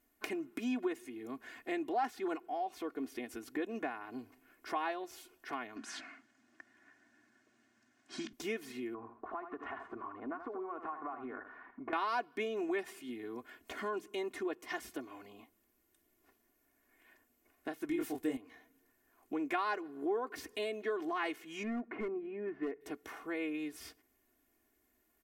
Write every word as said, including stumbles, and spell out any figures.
can be with you and bless you in all circumstances, good and bad, trials, triumphs. He gives you quite the testimony, and that's what we want to talk about here. God being with you turns into a testimony. That's the beautiful thing. When God works in your life, you can use it to praise